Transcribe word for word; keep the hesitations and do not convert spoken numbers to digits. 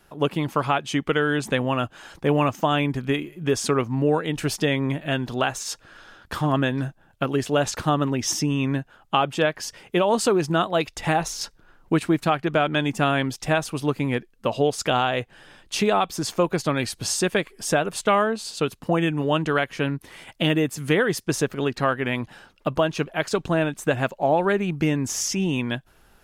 looking for hot Jupiters. They want to they want to find the this sort of more interesting and less common, at least less commonly seen objects. It also is not like TESS, which we've talked about many times. TESS was looking at the whole sky. CHEOPS is focused on a specific set of stars, so it's pointed in one direction, and it's very specifically targeting a bunch of exoplanets that have already been seen